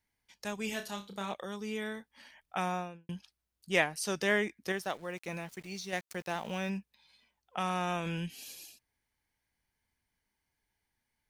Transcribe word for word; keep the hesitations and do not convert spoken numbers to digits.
that we had talked about earlier. Um, yeah, so there there's that word again, aphrodisiac, for that one. Um,